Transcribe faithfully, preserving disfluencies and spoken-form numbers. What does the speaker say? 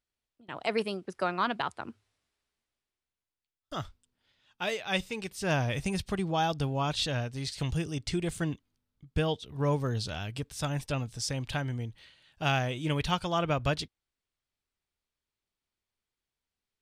you know, everything was going on about them. Huh. I, I think it's uh I think it's pretty wild to watch uh, these completely two different built rovers uh, get the science done at the same time. I mean, uh, you know, we talk a lot about budget